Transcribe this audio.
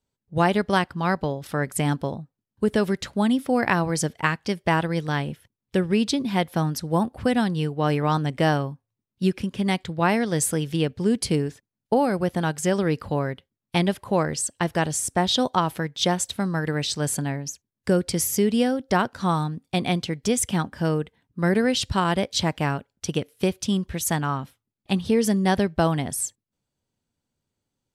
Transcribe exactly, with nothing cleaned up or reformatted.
White or black marble, for example. With over twenty-four hours of active battery life, the Regent headphones won't quit on you while you're on the go. You can connect wirelessly via Bluetooth or with an auxiliary cord. And of course, I've got a special offer just for Murderish listeners. Go to Sudio dot com and enter discount code MurderishPod at checkout to get fifteen percent off. And here's another bonus.